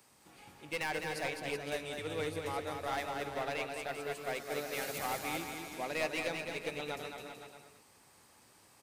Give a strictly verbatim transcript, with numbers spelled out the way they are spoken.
Indian ആരോഗ്യ sign ചെയ്യുന്നത് ഇരുപത് വയസ്സ് മാത്രം പ്രായമായ വളരെ സ്ട്രൈക്കർ തന്നെയാണ് ഭാവിയിൽ വളരെയധികം നീക്കങ്ങൾ നടത്തുന്നത്.